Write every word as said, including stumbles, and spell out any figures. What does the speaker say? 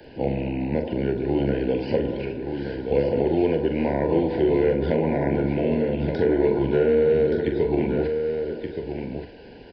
أمة يدعون إلى الخير ويأمرون بالمعروف وينهون عن المنكر وأولئك هم